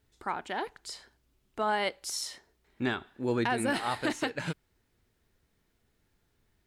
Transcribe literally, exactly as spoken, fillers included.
project, but... No, we'll be doing a... the opposite.